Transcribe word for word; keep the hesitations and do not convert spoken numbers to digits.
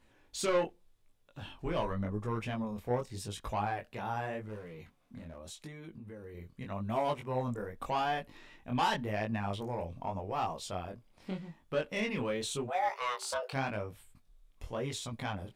So we all remember George Hamilton the Fourth. He's this quiet guy, very, you know, astute and very, you know, knowledgeable and very quiet. And my dad now is a little on the wild side. But anyway, so we're at some kind of place, some kind of